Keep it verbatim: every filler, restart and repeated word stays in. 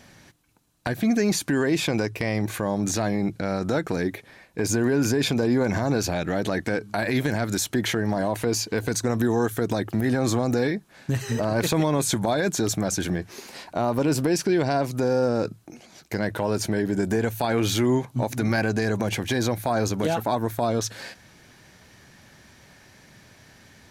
I think the inspiration that came from designing uh, Duck Lake is the realization that you and Hannes had, right? Like that, I even have this picture in my office. If it's going to be worth it, like millions one day, uh, if someone wants to buy it, just message me. Uh, but it's basically you have the, can I call it maybe the data file zoo mm-hmm. of the metadata, a bunch of JSON files, a bunch yeah. of other files.